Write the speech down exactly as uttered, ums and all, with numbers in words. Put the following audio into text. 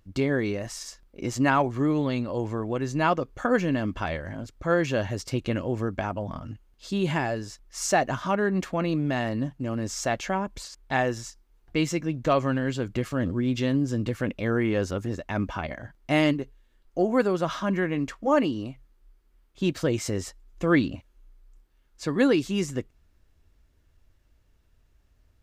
Darius is now ruling over what is now the Persian Empire, as Persia has taken over Babylon. He has set one hundred twenty men, known as satraps, as basically governors of different regions and different areas of his empire. And over those one hundred twenty, he places three. So really, he's the